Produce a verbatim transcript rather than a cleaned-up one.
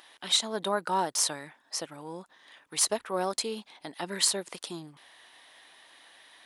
I shall adore God, sir, said Raoul, respect royalty, and ever serve the king.